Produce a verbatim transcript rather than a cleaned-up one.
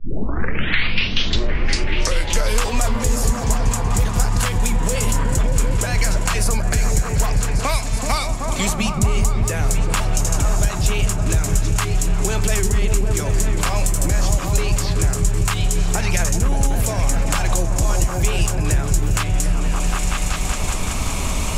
Used to be dead down, I'm back jet now. We don't play radio, I don't match the flicks now. I just got a new phone, gotta go party big now.